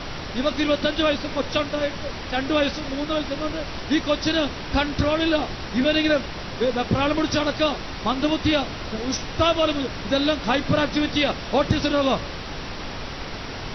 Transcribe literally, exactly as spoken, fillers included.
ഇവക്ക് ഇരുപത്തഞ്ച് വയസ്സ് കൊച്ചുണ്ടായിട്ട് രണ്ടു വയസ്സും മൂന്ന് വയസ്സുകൊണ്ട് ഈ കൊച്ചിന് കൺട്രോളില്ല. ഇവനിങ്ങനെ പ്രാളം പിടിച്ച് നടക്കുക, മന്ദബുദ്ധിയ, ഇഷ്ടം പോലെ. ഇതെല്ലാം ഹൈപ്പർ ആക്ടിവിറ്റിയാ, ഓട്ടിസം രോഗം.